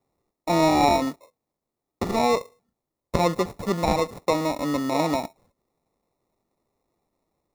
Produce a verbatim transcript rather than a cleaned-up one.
And they I just could not explain it in a manner.